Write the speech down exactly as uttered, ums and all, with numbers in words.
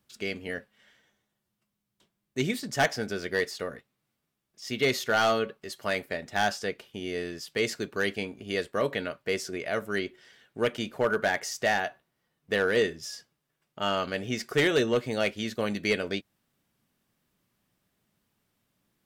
game here. The Houston Texans is a great story. C J Stroud is playing fantastic. He is basically breaking, he has broken up basically every rookie quarterback stat there is. Um, and he's clearly looking like he's going to be an elite